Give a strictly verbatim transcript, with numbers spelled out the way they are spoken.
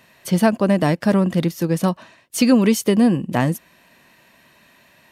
재산권의 날카로운 대립 속에서 지금 우리 시대는 난